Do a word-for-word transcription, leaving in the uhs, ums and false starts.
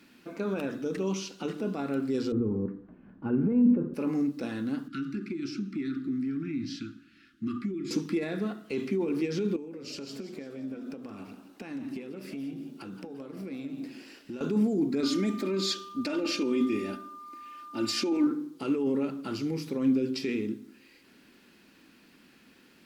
Caver da dos al tabar al viasador, al vento tramontana al che supier con violenza, ma più il supieva e più il viasador s'astricheva in dal tabar, tant che alla fine, al povero vento, l'ha dovuta smettere dalla sua idea. Al sol allora es mostrò in dal cielo